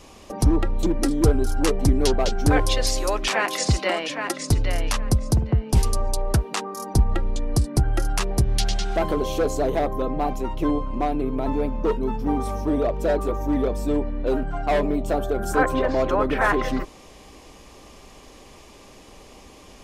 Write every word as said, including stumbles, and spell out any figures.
To be honest, what do you know about drill? Purchase your tracks today. Tracks today. Back on the stress, I have the mind to kill. Money, man, you ain't got no rules. Free up tags or free up suit. And how many times do I ever say to your mom, I don't give a shit.